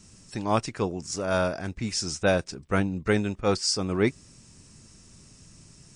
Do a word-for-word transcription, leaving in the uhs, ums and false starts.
articles uh, and pieces that Brendan posts on the rig.